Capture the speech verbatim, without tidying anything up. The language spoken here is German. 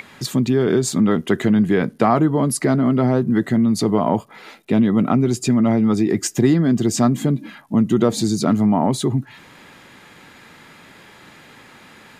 von dir ist und da, da können wir darüber uns gerne unterhalten. Wir können uns aber auch gerne über ein anderes Thema unterhalten, was ich extrem interessant finde und du darfst es jetzt einfach mal aussuchen.